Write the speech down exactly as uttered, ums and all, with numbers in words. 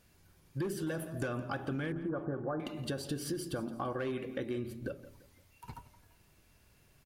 This left them at the mercy of a white justice system arrayed against them.